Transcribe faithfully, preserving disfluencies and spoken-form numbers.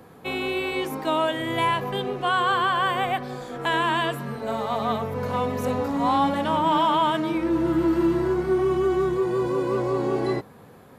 Go laughing by as love comes a calling on you.